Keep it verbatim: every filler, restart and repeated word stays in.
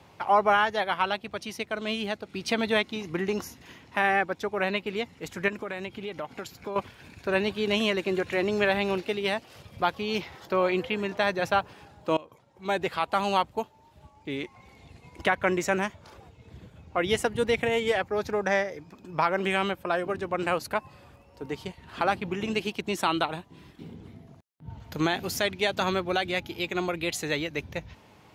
और बढ़ाया जाएगा। हालांकि पच्चीस एकड़ में ही है, तो पीछे में जो है कि बिल्डिंग्स हैं बच्चों को रहने के लिए, स्टूडेंट को रहने के लिए, डॉक्टर्स को तो रहने की नहीं है, लेकिन जो ट्रेनिंग में रहेंगे उनके लिए है। बाकी तो एंट्री मिलता है जैसा, तो मैं दिखाता हूँ आपको कि क्या कंडीशन है। और ये सब जो देख रहे हैं ये अप्रोच रोड है, भागन भीगा में फ्लाईओवर जो बन रहा है उसका। तो देखिए, हालांकि बिल्डिंग देखिए कितनी शानदार है। तो मैं उस साइड गया तो हमें बोला गया कि एक नंबर गेट से जाइए, देखते हैं।